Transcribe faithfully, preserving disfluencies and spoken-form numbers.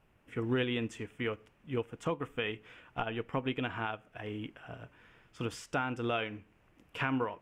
If you're really into your, your photography, uh, you're probably going to have a uh, sort of standalone camera